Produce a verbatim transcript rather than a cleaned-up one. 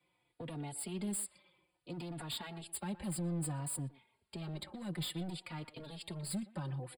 oder Mercedes, in dem wahrscheinlich zwei Personen saßen, der mit hoher Geschwindigkeit in Richtung Südbahnhof